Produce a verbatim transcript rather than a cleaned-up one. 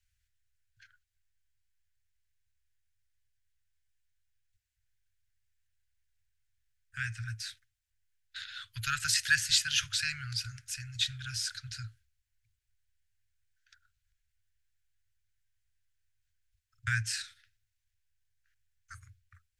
Evet, evet. O tarafta stresli işleri çok sevmiyorsun sen. Senin için biraz sıkıntı. Evet.